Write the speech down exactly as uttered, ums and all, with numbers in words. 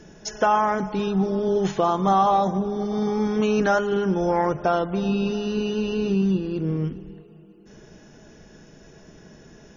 استعتبوا فما هم من المعتبين